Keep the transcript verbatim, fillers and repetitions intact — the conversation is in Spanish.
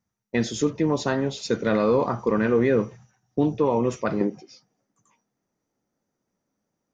En sus últimos años se trasladó a Coronel Oviedo, junto a unos parientes.